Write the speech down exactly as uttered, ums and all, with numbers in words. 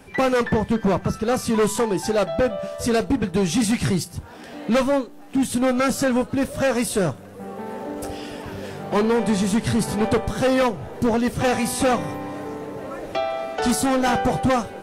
Pas n'importe quoi, parce que là c'est le sang, mais c'est la Bible, c'est la Bible de Jésus-Christ. Levons tous nos mains, s'il vous plaît, frères et sœurs. Au nom de Jésus-Christ, nous te prions pour les frères et sœurs qui sont là pour toi.